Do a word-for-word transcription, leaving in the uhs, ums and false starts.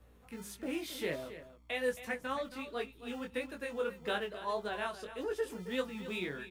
spaceship. And its technology, like, you would think that they would have gutted all that out. So it was just really weird.